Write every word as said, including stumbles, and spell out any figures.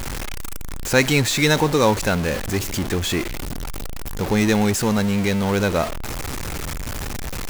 最近不思議なことが起きたんで、ぜひ聞いてほしい。どこにでもいそうな人間の俺だが、